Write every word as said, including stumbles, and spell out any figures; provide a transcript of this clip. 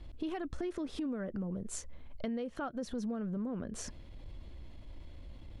He had a playful humor at moments, and they thought this was one of the moments.